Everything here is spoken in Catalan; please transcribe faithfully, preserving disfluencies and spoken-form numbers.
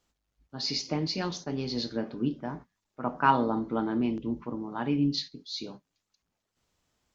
L'assistència als tallers és gratuïta, però cal l'emplenament d'un formulari d'inscripció.